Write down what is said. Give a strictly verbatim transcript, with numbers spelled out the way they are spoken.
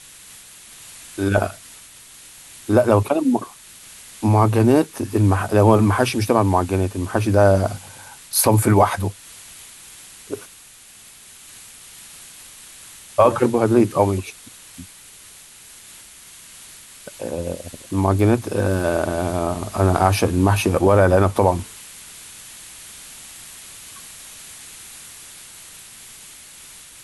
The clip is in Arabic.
لأ. لأ لو كان م مُعجنات المح هو المحاشي مش تبع المُعجنات، المحاشي ده صنف لوحده. آه كربوهيدرات آه ماشي. آآ المُعجنات آآ أنا أعشق المحشي ورق العنب طبعًا.